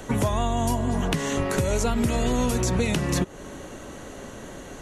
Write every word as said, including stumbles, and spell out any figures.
Cause I know it's been too